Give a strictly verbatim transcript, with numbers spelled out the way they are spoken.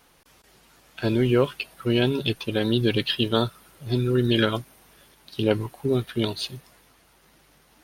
À New York, Bryan était l'ami de l'écrivain Henry Miller, qui l'a beaucoup influencé.